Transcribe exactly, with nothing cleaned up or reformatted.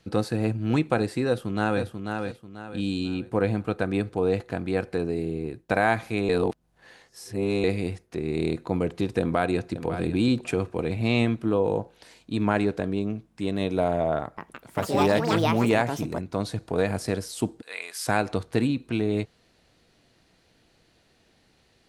Entonces es muy parecida a su nave, a su nave, a su nave. Y por ejemplo también podés cambiarte de traje o sé, este, convertirte en varios tipos de bichos, por ejemplo. Y Mario también tiene la facilidad de que es muy ágil, entonces podés hacer sup- eh, saltos triples.